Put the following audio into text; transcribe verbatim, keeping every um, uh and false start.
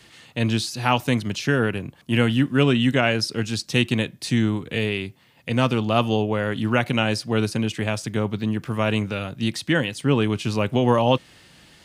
and just how things matured. And, you know, you really, you guys are just taking it to a another level where you recognize where this industry has to go, but then you're providing the the experience really, which is like what we're all